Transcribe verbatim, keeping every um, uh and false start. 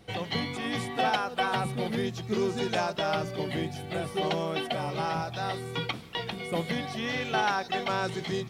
São vinte estradas, com vinte cruzilhadas, com vinte expressões caladas. São vinte lágrimas e vinte